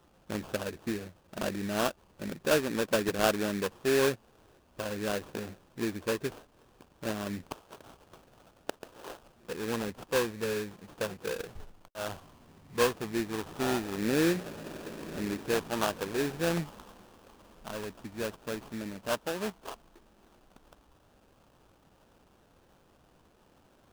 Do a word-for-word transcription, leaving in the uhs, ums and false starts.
inside here. I do not, and it doesn't look like it had one before. Sorry guys for losing focus. Um, but we're going to expose those extent there. Uh, both of these little screws are new, and be careful not to lose them. I would suggest place them in the cup holder.